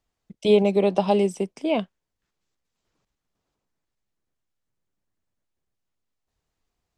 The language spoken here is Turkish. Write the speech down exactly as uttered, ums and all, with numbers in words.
Diğerine göre daha lezzetli ya.